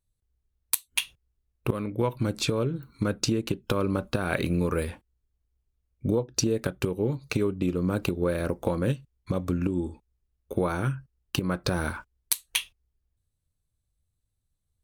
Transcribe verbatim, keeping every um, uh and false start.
Twon gwok macol matye ki tol matar ingute gwok tye ka tuko ki odilo makiwero kome ma blue, kwar ki matar.